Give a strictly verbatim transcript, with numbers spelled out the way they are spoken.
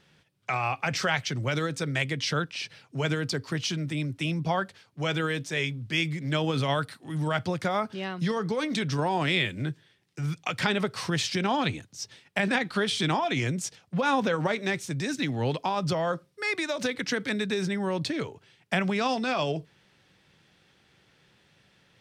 uh, attraction, whether it's a mega church, whether it's a Christian themed theme park, whether it's a big Noah's Ark replica, yeah. you're going to draw in a kind of a Christian audience. And that Christian audience, while they're right next to Disney World, odds are maybe they'll take a trip into Disney World too. And we all know